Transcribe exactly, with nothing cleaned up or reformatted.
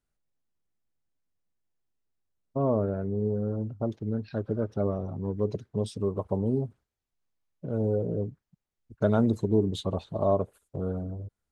اه يعني دخلت منحة كده تبع مبادرة مصر الرقمية. آه، كان عندي فضول بصراحة أعرف